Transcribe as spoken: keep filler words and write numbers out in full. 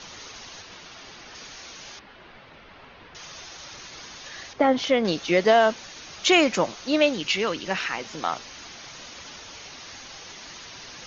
但是你觉得这种，因为你只有一个孩子嘛，